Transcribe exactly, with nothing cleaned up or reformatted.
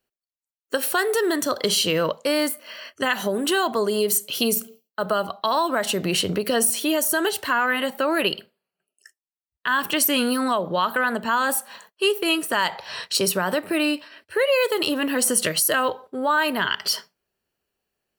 The fundamental issue is that Hongzhou believes he's above all retribution because he has so much power and authority. After seeing Yingluo walk around the palace, he thinks that she's rather pretty, prettier than even her sister, so why not?